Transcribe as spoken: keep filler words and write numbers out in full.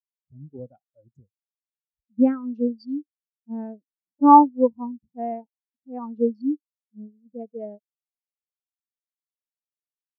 神国的儿子。Bien en Jésus, euh, quand vous rentrez en Jésus, vous êtes